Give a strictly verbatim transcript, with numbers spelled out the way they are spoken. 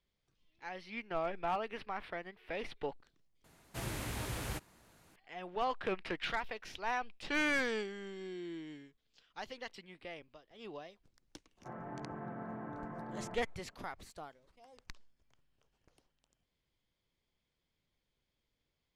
As you know, Malik is my friend in Facebook. And welcome to Traffic Slam two! I think that's a new game, but anyway. Let's get this crap started, okay?